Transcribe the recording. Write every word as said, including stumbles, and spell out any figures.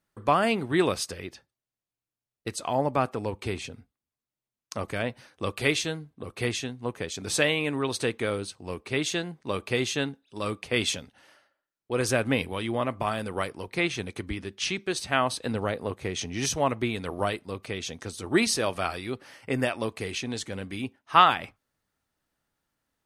buying real estate, it's all about the location. Okay? Location, location, location. The saying in real estate goes, location, location, location. What does that mean? Well, you want to buy in the right location. It could be the cheapest house in the right location. You just want to be in the right location because the resale value in that location is going to be high.